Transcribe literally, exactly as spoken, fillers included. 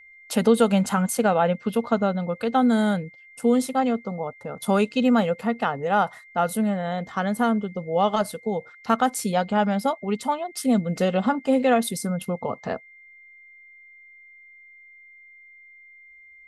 제도적인 장치가 많이 부족하다는 걸 깨닫는 좋은 시간이었던 것 같아요. 저희끼리만 이렇게 할 게 아니라 나중에는 다른 사람들도 모아가지고 다 같이 이야기하면서 우리 청년층의 문제를 함께 해결할 수 있으면 좋을 것 같아요.